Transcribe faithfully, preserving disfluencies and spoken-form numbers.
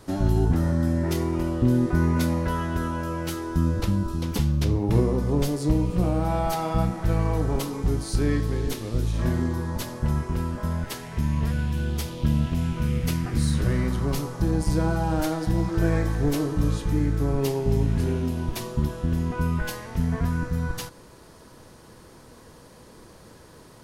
The world was on fire, no one could save me but you. Strange what desires will make foolish people do.